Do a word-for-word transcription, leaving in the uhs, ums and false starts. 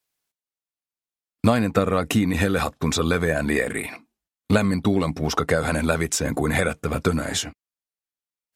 Nainen tarraa kiinni hellehattunsa leveään lieriin. Lämmin tuulenpuuska käy hänen lävitseen kuin herättävä tönäisy.